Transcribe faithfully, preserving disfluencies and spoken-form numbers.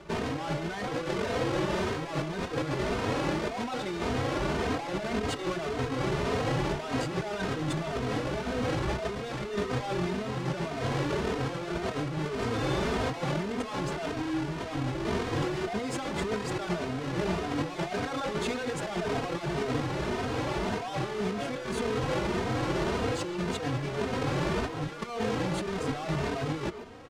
మార్జినైజ్ మమ్మల్ని పర్మనెంట్ చేయమన్నారు. మా జీతాలను పెంచున్నారు. పదిహేను వేల రూపాయలు మినిమం జీతం అన్నారు. యూనిఫామ్ ఇస్తాను, కనీసం షూస్ ఇస్తాను, వర్కర్లకు చీరలు ఇస్తాను. మాకు ఇన్సూరెన్స్ చేయించండి. ఇన్సూరెన్స్